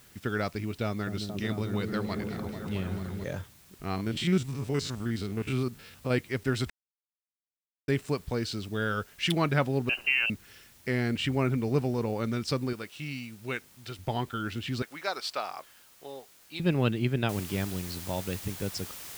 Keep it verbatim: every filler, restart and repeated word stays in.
you figured out that he was down there and just gambling away their money down. Yeah, yeah. Um, and she used the voice of reason, which is like if there's a they flip places where she wanted to have a little bit of and she wanted him to live a little, and then suddenly like he went just bonkers, and she's like, "We got to stop." Well, even when even not when gambling's involved, I think that's a